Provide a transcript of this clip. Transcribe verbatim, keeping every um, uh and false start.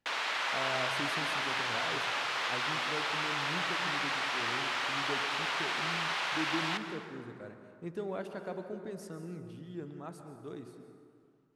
a seiscentos e cinquenta reais, a gente vai comer muita comida diferente, comida típica e beber muita coisa, cara. Então eu acho que acaba compensando um dia, no máximo dois.